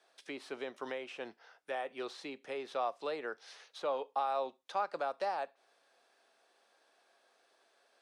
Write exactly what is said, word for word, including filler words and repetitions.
piece of information that you'll see pays off later. So I'll talk about that